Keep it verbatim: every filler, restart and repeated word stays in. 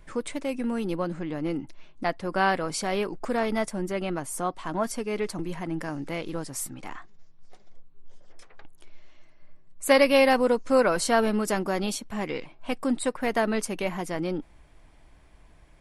이후 최대 규모인 이번 훈련은 나토가 러시아의 우크라이나 전쟁에 맞서 방어 체계를 정비하는 가운데 이뤄졌습니다. 세르게이 라브로프 러시아 외무장관이 십팔 일 핵군 측 회담을 재개하자는